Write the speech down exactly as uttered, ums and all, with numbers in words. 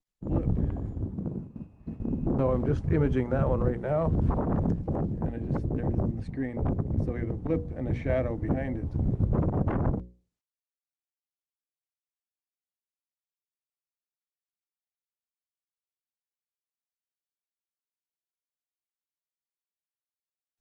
So I'm just imaging that one right now, and it just, there it is on the screen. So we have a blip and a shadow behind it.